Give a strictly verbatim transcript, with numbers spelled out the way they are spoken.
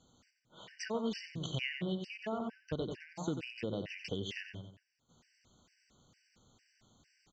Television can make you dumb, but it can also be a good education.